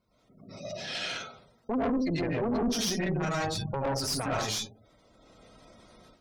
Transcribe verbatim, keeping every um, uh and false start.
Ungeschnittenheit und Systematisch.